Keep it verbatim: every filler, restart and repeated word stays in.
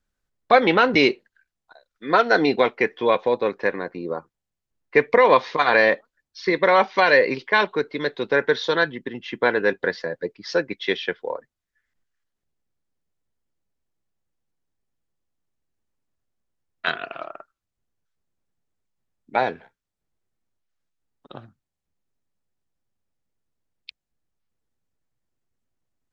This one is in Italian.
Poi mi mandi, mandami qualche tua foto alternativa, che provo a fare, sì, provo a fare il calco e ti metto tre personaggi principali del presepe, chissà chi ci esce fuori. Ah, bello. Ah.